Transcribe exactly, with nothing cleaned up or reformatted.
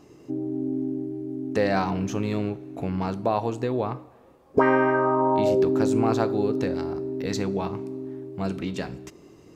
te da un sonido con más bajos de wah, y si tocas más agudo te da ese wah más brillante.